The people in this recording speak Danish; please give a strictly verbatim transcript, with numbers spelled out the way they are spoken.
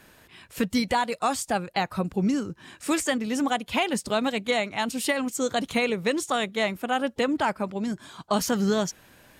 Fordi der er det os, der er kompromis. Fuldstændig ligesom radikale strømmeregering er en Socialdemokratiet radikale venstre regering, for der er det dem, der er kompromis, og så videre.